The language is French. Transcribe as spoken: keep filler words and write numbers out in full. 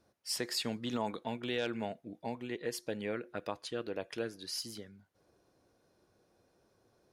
Section bilingue anglais-allemand ou anglais-espagnol à partir de la classe de sixième.